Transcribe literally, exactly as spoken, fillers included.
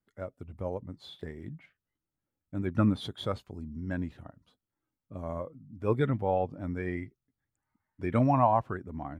at the development stage, and they've done this successfully many times. Uh, they'll get involved, and they they don't want to operate the mine.